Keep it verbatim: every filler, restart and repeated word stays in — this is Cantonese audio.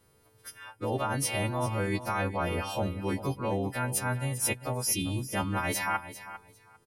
老闆請我去大圍紅梅谷路間餐廳食多士飲奶茶